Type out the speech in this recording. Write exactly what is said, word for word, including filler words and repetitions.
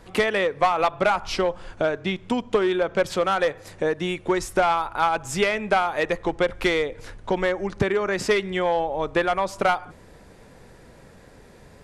Michele va all'abbraccio eh, di tutto il personale eh, di questa azienda, ed ecco perché, come ulteriore segno della nostra